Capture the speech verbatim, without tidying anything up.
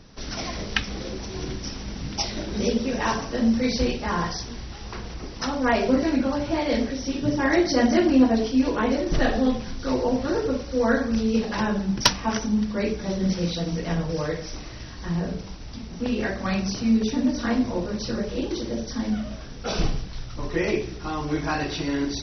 Thank you, Aspen. Appreciate that. All right, we're going to go ahead and proceed with our agenda. We have a few items that we'll go over before we um, have some great presentations and awards. Uh, we are going to turn the time over to Rick Age at this time. Okay, um, we've had a chance